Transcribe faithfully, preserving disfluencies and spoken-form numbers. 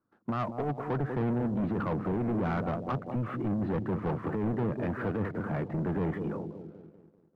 maar ook voor degenen die zich al vele jaren actief inzetten voor vrede en gerechtigheid in de regio.